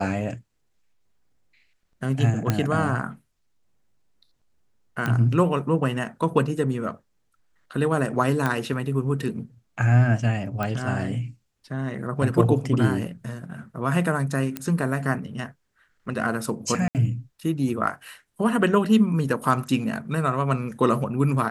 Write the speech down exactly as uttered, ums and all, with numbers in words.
ซ้ายอ่ะแต่จอ่าริงๆผมก็อ่าอ่าคิดว่าอ่าอือฮึโลกโลกใบเนี้ยก็ควรที่จะมีแบบเขาเรียกว่าอะไรไวท์ไลน์ใช่ไหมที่คุณพูดถึงอ่าใช่ไวท์ใช่ไลน์ใช่เราควรการโกจะพูดโกหกได้หกที่ดีเออแบบว่าให้กำลังใจซึ่งกันและกันอย่างเงี้ยมันจะอาจจะส่งผลใช่ที่ดีกว่าเพราะว่าถ้าเป็นโลกที่มีแต่ความจริงเนี่ยแน่นอนว่ามันโกลาหลวุ่นวาย